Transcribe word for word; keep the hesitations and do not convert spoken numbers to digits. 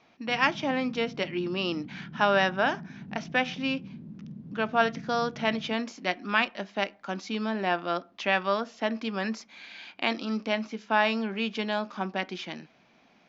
There are challenges that remain, however, especially geopolitical tensions that might affect consumer level travel sentiments and intensifying regional competition.